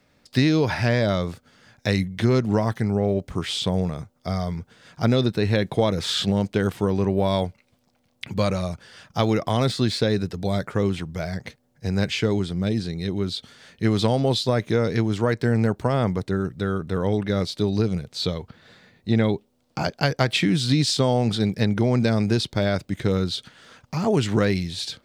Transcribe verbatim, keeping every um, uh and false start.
still have a good rock and roll persona. Um, I know that they had quite a slump there for a little while, but uh, I would honestly say that the Black Crowes are back, and that show was amazing. It was it was almost like uh, it was right there in their prime, but their their their old guys still living it. So, you know, I, I, I choose these songs and, and going down this path because I was raised